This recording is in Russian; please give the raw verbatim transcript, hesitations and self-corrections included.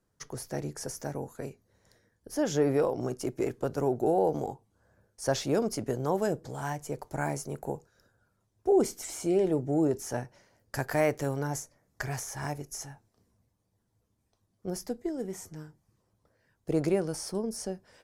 старик со старухой. «Заживем мы теперь по-другому. Сошьем тебе новое платье к празднику. Пусть все любуются, какая ты у нас красавица». Наступила весна. Пригрело солнце,